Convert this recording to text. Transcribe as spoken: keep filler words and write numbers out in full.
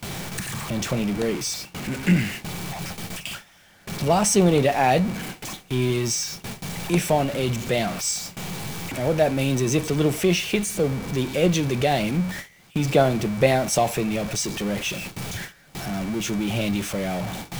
and twenty degrees. The last thing we need to add is if on edge bounce. Now what that means is if the little fish hits the, the edge of the game, he's going to bounce off in the opposite direction, um, which will be handy for our